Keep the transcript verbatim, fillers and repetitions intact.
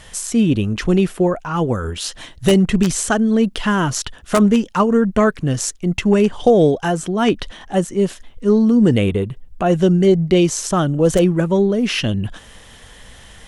exceeding twenty-four hours, then to be suddenly cast from the outer darkness into a hole as light as if illuminated by the midday sun was a revelation.